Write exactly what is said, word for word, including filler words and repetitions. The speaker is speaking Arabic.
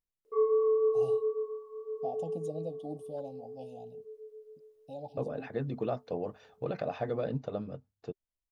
اعتقد زي ما انت بتقول فعلا والله يعني كلامك طبعا مظبوط. الحاجات دي كلها هتطور. اقول لك على حاجه بقى، انت لما